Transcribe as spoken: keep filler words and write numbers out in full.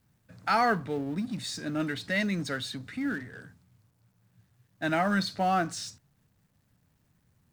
our beliefs and understandings are superior. And our response